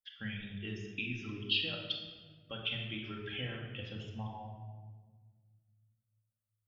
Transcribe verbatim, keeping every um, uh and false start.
screen is easily chipped but can be repaired if a small